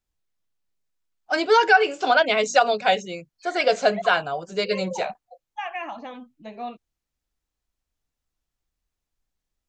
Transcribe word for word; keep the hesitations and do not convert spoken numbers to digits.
哦，你不知道高定是什么，那你还笑那么开心，这是一个称赞啊！我直接跟你讲。大概好像能够